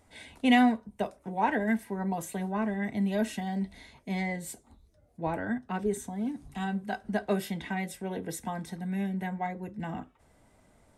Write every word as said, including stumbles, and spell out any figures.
You know, the water, if we're mostly water in the ocean, is water, obviously. Um, the, the ocean tides really respond to the moon, then why would not